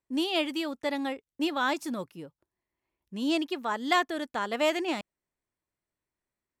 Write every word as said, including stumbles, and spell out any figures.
നീ എഴുതിയ ഉത്തരങ്ങൾ നീ വായിച്ചു നോക്കിയോ? നീ എനിക്ക് വല്ലാത്ത ഒരു തലവേദനയായി.